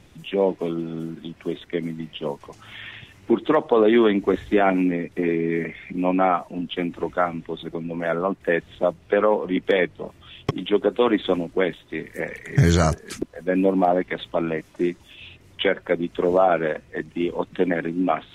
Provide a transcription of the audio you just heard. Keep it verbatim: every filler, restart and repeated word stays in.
gioco, il, i tuoi schemi di gioco. Purtroppo la Juve in questi anni eh, non ha un centrocampo secondo me all'altezza, però ripeto, i giocatori sono questi eh, esatto. ed è normale che Spalletti cerca di trovare e di ottenere il massimo